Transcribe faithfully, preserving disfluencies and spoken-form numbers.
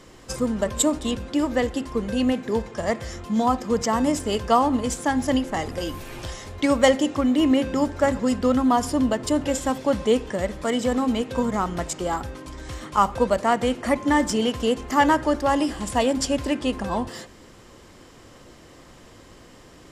मासूम बच्चों की ट्यूबवेल की कुंडी में डूबकर मौत हो जाने से गांव में सनसनी फैल गई। ट्यूबवेल की कुंडी में डूबकर हुई दोनों मासूम बच्चों के शव को देखकर परिजनों में कोहराम मच गया। आपको बता दें, घटना जिले के थाना कोतवाली हसायन क्षेत्र के गांव